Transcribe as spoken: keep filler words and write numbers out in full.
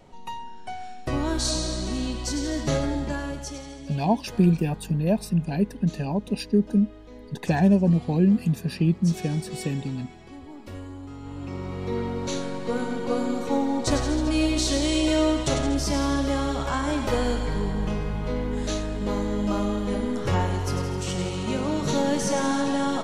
Danach spielte er zunächst in weiteren Theaterstücken und kleineren Rollen in verschiedenen Fernsehsendungen.